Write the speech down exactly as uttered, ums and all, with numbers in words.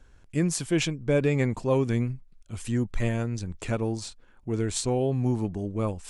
Insufficient bedding and clothing, a few pans and kettles were their sole movable wealth.